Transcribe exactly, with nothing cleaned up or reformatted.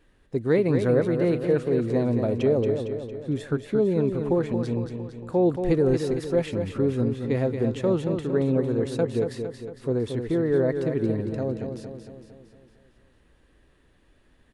The gratings are every day carefully examined by jailers, whose Herculean proportions and cold, pitiless expression prove them to have been chosen to reign over their subjects for their superior activity and intelligence.